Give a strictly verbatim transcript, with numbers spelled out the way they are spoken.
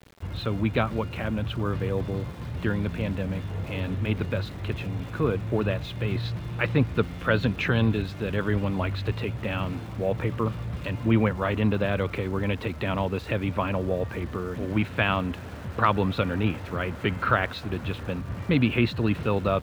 So we got what cabinets were available during the pandemic and made the best kitchen we could for that space. I think the present trend is that everyone likes to take down wallpaper, and we went right into that. Okay, we're gonna take down all this heavy vinyl wallpaper. Well, we found problems underneath, right? Big cracks that had just been maybe hastily filled up.